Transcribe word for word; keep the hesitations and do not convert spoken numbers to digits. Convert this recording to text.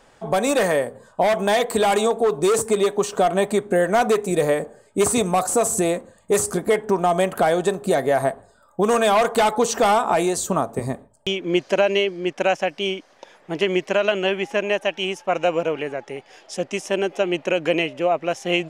बनी रहे और नए खिलाड़ियों को देश के लिए कुछ करने की प्रेरणा देती रहे, इसी मकसद से इस क्रिकेट टूर्नामेंट का आयोजन किया गया है। उन्होंने और क्या कुछ कहा, आइए सुनाते हैं। मित्राने मित्रासाठी म्हणजे मित्राला न विसरण्यासाठी ही स्पर्धा भरवली जाते। सतीश सनदचा मित्र गणेश जो आपला शहीद